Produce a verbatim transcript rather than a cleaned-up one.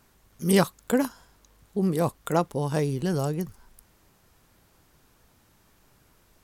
Mjakla, og mjakla på hele dagen.